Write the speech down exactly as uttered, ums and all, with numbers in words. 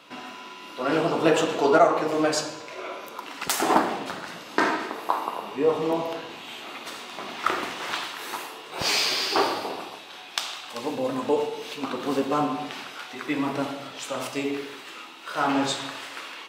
Τον έλεγχο το βλέπεις ότι κοντράω και εδώ μέσα. Διώχνω. Εδώ μπορώ να μπω και με το πόδι πάνω, χτυπήματα στο αυτί, χάμες.